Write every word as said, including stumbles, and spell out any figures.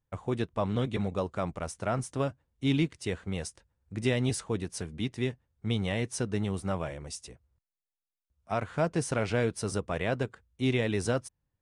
ходят по многим уголкам пространства, и лик тех мест, где они сходятся в битве, меняется до неузнаваемости. Архаты сражаются за порядок и реализацию